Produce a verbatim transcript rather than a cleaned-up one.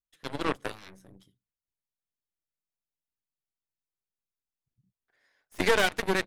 Çıkabilir ortaya yani sanki. Sigara artık üret